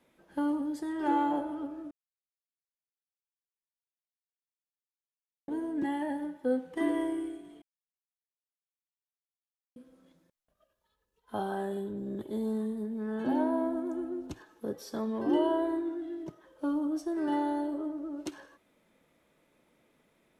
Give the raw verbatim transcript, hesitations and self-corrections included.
who's in love will never be. I'm in love with someone who's in love.